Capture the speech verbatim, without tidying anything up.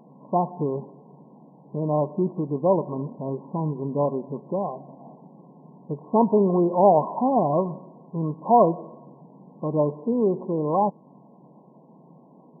factor in our future development as sons and daughters of God. It's something we all have in part, but are seriously lacking.